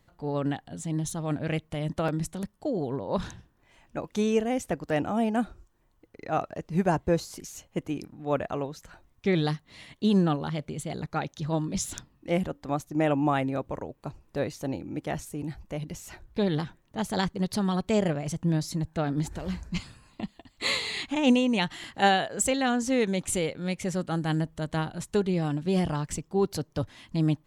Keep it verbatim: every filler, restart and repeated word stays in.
kun sinne Savon Yrittäjien toimistolle kuuluu? No kiireistä, kuten aina, ja et hyvä pössis heti vuoden alusta. Kyllä, innolla heti siellä kaikki hommissa. Ehdottomasti meillä on mainio porukka töissä, niin mikä siinä tehdessä? Kyllä, tässä lähti nyt samalla terveiset myös sinne toimistolle. Hei Ninja, sille on syy, miksi, miksi sut on tänne tota studioon vieraaksi kutsuttu. Nimittäin